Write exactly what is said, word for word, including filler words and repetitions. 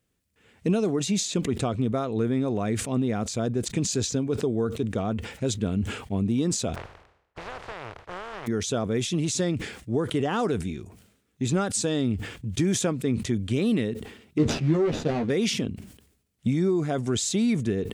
In other words, he's simply talking about living a life on the outside that's consistent with the work that God has done on the inside. Your salvation, he's saying, work it out of you. He's not saying do something to gain it. It's your salvation. You have received it,